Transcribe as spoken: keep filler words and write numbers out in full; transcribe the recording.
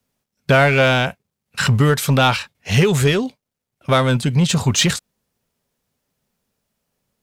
Daar uh, gebeurt vandaag heel veel, waar we natuurlijk niet zo goed zicht